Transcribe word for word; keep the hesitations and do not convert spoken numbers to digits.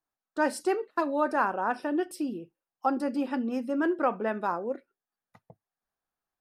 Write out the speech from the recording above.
Does dim cawod arall yn y tŷ, ond dydy hynny ddim yn broblem fawr.